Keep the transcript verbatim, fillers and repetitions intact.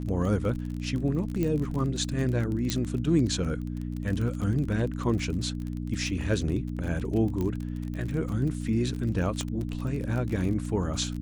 Moreover, she will not be able to understand our reason for doing so, and her own bad conscience, if she has any, bad or good, and her own fears and doubts will play our game for us.